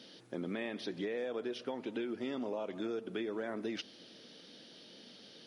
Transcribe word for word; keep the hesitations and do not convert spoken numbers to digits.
And the man said, yeah, but it's going to do him a lot of good to be around these